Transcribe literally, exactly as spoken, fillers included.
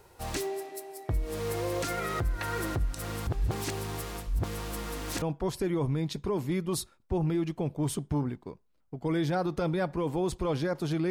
Serão posteriormente providos por meio de concurso público. O colegiado também aprovou os projetos de lei